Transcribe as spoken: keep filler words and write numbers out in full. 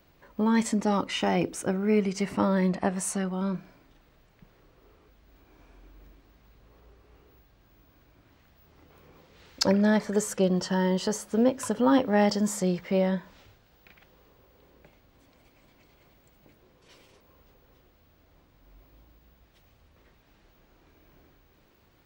light and dark shapes are really defined ever so well. And now for the skin tones, just the mix of light red and sepia.